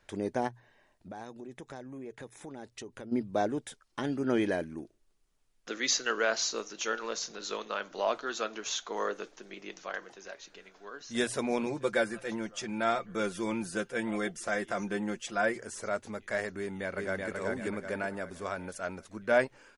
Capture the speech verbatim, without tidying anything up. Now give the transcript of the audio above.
ሁኔታ በአህጉሪቱ ካሉ የከፉ ናቸው ከሚባሉት አንዱ ነው ይላሉ። The recent arrests of the journalists and the Zone nine bloggers underscore that the media environment is actually getting worse. የሰሞኑ በጋዜጠኞችና በዞን ዘጠኝ ዌብሳይት አምደኞች ላይ እስራት መካሄዱ የሚያረጋግጠው የመገናኛ ብዙሃን ነጻነት ጉዳይ